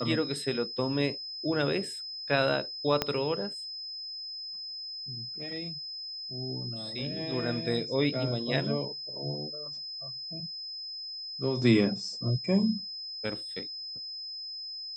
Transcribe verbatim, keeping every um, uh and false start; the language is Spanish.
Quiero que se lo tome una vez cada cuatro horas. Ok. Una sí, vez durante hoy y mañana. Horas. Okay. Dos días. Ok. Perfecto.